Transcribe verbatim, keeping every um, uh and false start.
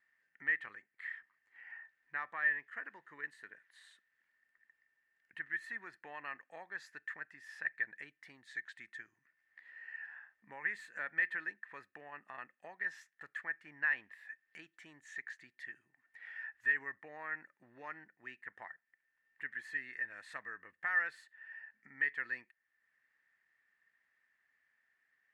Maeterlinck. Now, by an incredible coincidence, Debussy was born on August the twenty-second, eighteen sixty-two. Maurice uh, Maeterlinck was born on August the twenty-ninth, eighteen sixty-two. They were born one week apart. Debussy in a suburb of Paris, Maeterlinck